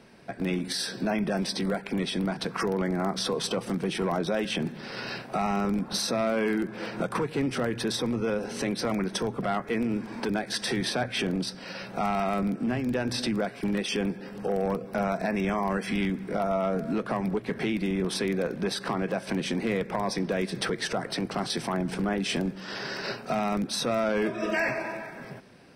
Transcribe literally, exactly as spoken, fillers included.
techniques, named entity recognition, meta crawling and that sort of stuff, and visualization. Um, so a quick intro to some of the things that I'm going to talk about in the next two sections. Um, named entity recognition, or uh, N E R, if you uh, look on Wikipedia, you'll see that this kind of definition here, parsing data to extract and classify information. Um, so